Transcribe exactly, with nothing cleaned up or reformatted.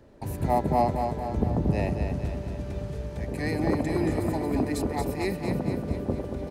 Off car park there. Okay, and what we're doing is we're following this path here.